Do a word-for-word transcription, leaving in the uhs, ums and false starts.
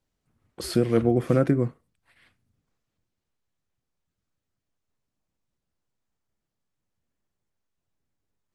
Soy re poco fanático.